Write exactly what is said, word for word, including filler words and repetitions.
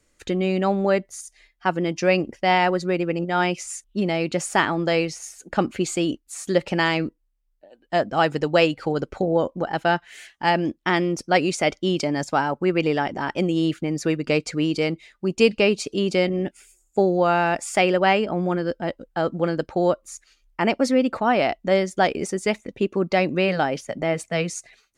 afternoon onwards, having a drink there was really, really nice. You know, just sat on those comfy seats looking out at either the wake or the port, whatever. Um, and like you said, Eden as well. We really like that. In the evenings, we would go to Eden. We did go to Eden for sail away on one of the uh, uh, one of the ports, and it was really quiet. There's like, it's as if the people don't realise that there's those